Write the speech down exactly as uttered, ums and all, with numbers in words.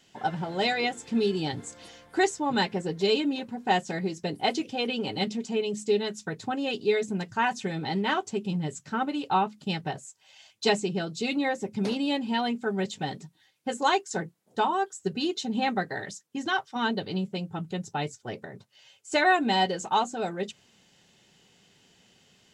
of hilarious comedians. Chris Womack is a J M U professor who's been educating and entertaining students for twenty-eight years in the classroom and now taking his comedy off campus. Jesse Hill Junior is a comedian hailing from Richmond. His likes are dogs, the beach, and hamburgers. He's not fond of anything pumpkin spice flavored. Sarah Ahmed is also a Richmond